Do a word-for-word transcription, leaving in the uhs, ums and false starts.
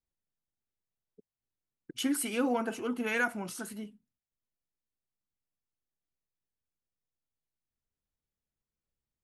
تشيلسي ايه؟ هو انت مش قلت هيلعب في مانشستر سيتي؟